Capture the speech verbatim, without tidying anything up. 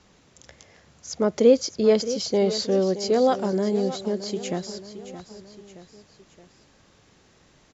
смотреть я стесняюсь своего тела она не уснет сейчас